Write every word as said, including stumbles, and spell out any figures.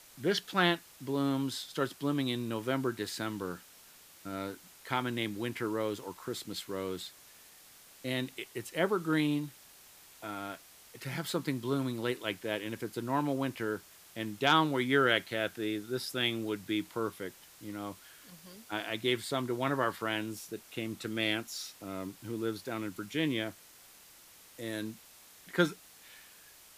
this plant blooms, starts blooming in November, December. Uh, common name winter rose or Christmas rose. And it, it's evergreen. Uh, to have something blooming late like that, and if it's a normal winter, and down where you're at, Kathy, this thing would be perfect. You know, mm-hmm. I, I gave some to one of our friends that came to Mance, um, who lives down in Virginia, and because